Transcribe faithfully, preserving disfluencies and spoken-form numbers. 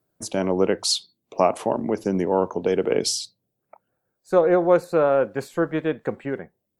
analytics platform within the Oracle database. So it was uh, distributed computing.